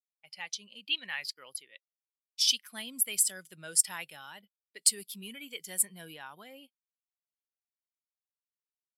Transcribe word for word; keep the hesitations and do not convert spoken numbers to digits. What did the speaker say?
attaching a demonized girl to it. She claims they serve the Most High God, but to a community that doesn't know Yahweh,